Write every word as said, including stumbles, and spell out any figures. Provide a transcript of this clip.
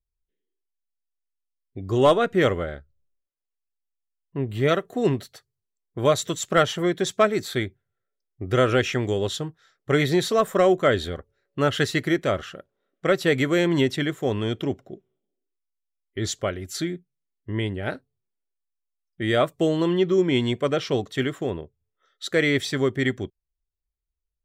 Глава первая. «Герр Кундт, вас тут спрашивают из полиции», — дрожащим голосом произнесла фрау Кайзер, наша секретарша, протягивая мне телефонную трубку. «Из полиции? Меня?» Я в полном недоумении подошел к телефону. Скорее всего, перепутал.